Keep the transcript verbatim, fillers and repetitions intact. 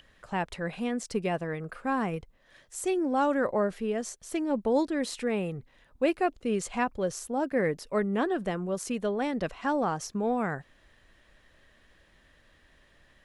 clapped her hands together and cried, "Sing louder, Orpheus, sing a bolder strain. Wake up these hapless sluggards, or none of them will see the land of Hellas more."